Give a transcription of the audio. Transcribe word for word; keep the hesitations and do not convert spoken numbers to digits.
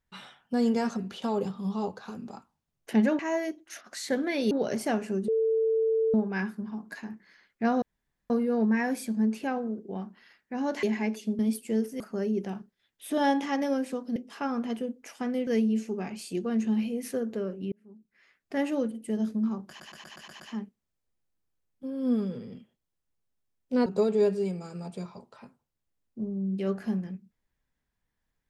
那应该很漂亮，很好看吧？反正她审美，我小时候就我妈很好看，然后因为我妈又喜欢跳舞，然后她也还挺觉得自己可以的。虽然她那个时候可能胖，她就穿那个衣服吧，习惯穿黑色的衣服，但是我就觉得很好看，看看看看。嗯，那都觉得自己妈妈最好看。嗯，有可能。